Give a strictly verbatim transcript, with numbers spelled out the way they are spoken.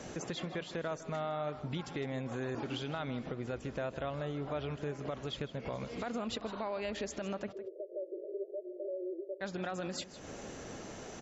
Jesteśmy pierwszy raz na bitwie między drużynami improwizacji teatralnej i uważam, że to jest bardzo świetny pomysł. Bardzo nam się podobało, ja już jestem na takich... Każdym razem jest